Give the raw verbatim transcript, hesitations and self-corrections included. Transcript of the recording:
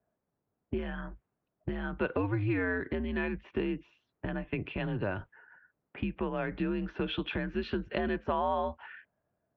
Yeah, yeah. But over here in the United States, and I think Canada, people are doing social transitions, and it's all